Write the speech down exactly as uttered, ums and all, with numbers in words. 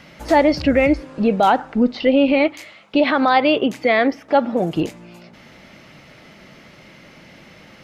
सारे स्टूडेंट्स ये बात पूछ रहे हैं कि हमारे एग्ज़ाम्स कब होंगे।